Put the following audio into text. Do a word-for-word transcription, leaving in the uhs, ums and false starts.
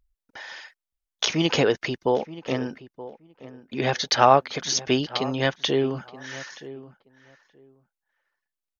communicate with people, communicate and with people, and you have to talk, you have to speak, and you have to